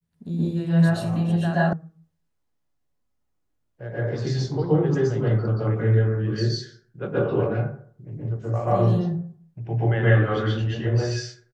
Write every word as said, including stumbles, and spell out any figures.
E eu acho que tem me ajudado. É, é preciso escolher também, que eu estou aprendendo isso, da tua, né? Eu falo um pouco melhor hoje em dia, mas